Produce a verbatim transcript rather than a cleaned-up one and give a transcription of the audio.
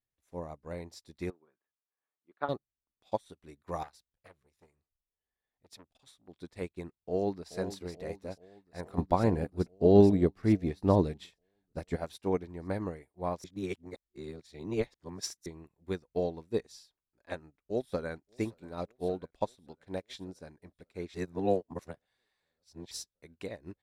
for our brains to deal with. You can't possibly grasp everything. It's impossible to take in all the sensory data and combine it with all your previous knowledge that you have stored in your memory, whilst with all of this, and also then thinking out all the possible connections and implications. Again,